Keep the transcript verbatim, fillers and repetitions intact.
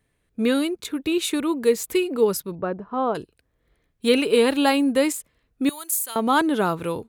میٲنۍ چھٹی شروع گٔژھتھٕے گوس بہٕ بدحال ییٚلہ اییر لاین دٔسۍ میون سامانہٕ راوروو۔